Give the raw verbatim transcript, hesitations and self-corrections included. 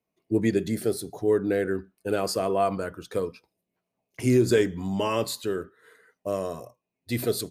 will be the defensive coordinator and outside linebackers coach. He is a monster uh, defensive